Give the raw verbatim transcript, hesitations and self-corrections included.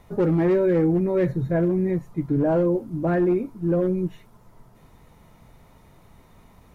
por medio de uno de sus álbumes titulado Valley Lounge.